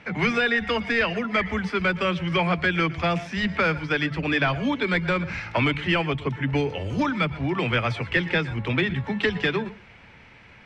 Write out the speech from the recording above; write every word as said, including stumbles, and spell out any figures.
Vous allez tenter un roule ma poule ce matin, je vous en rappelle le principe. Vous allez tourner la roue de Magnum en me criant votre plus beau roule ma poule. On verra sur quelle case vous tombez et du coup quel cadeau